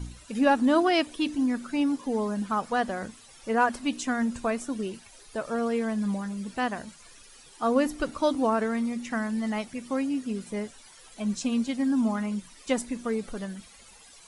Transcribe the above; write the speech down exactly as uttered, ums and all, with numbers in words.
If you have no way of keeping your cream cool in hot weather, it ought to be churned twice a week, the earlier in the morning the better. Always put cold water in your churn the night before you use it, and change it in the morning just before you put in